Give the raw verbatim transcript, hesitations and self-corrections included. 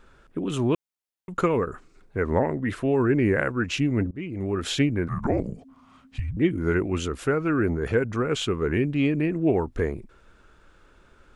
It was a little of color, and long before any average human being would have seen it at all, he knew that it was a feather in the headdress of an Indian in war paint.